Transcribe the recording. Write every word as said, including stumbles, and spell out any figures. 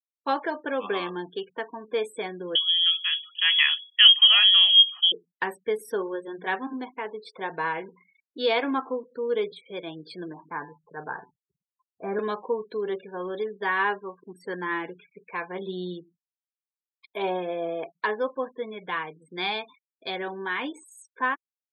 Qual que é o problema? O que está acontecendo hoje? As pessoas entravam no mercado de trabalho e era uma cultura diferente no mercado de trabalho. Era uma cultura que valorizava o funcionário que ficava ali. É, as oportunidades, né, eram mais fáceis